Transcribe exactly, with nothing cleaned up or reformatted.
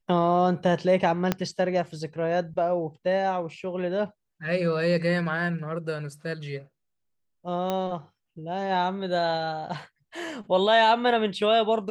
اه، انت هتلاقيك عمال تسترجع في ذكريات بقى وبتاع والشغل ده. ايوه، هي جايه معايا النهارده نوستالجيا. اه لا يا عم ده. والله يا عم انا من شويه برضو